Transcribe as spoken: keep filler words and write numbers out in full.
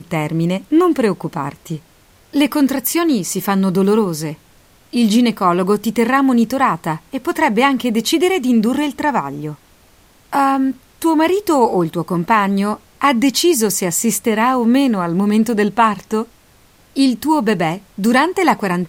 termine, non preoccuparti. Le contrazioni si fanno dolorose. Il ginecologo ti terrà monitorata e potrebbe anche decidere di indurre il travaglio. Um, tuo marito o il tuo compagno ha deciso se assisterà o meno al momento del parto? Il tuo bebè, durante la quarantena,